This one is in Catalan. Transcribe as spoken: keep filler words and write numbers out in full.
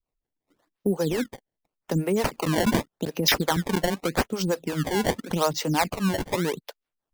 Ugarit també és conegut perquè s'hi van trobar textos de concurs relacionats amb la salut.